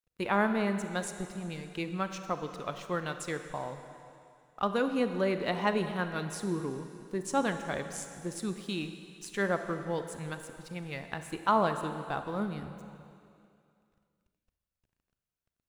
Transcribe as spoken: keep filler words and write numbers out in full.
The Aramaeans of Mesopotamia gave much trouble to Ashur-natsir-pal. Although he had laid a heavy hand on Suru, the southern tribes, the Suhi, stirred up revolts in Mesopotamia as the allies of the Babylonians.